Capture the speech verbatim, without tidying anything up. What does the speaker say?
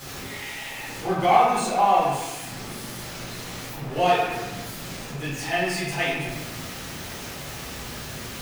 regardless of what the Tennessee Titans